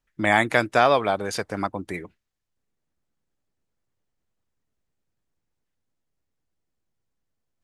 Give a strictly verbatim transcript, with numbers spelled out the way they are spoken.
Me ha encantado hablar de ese tema contigo.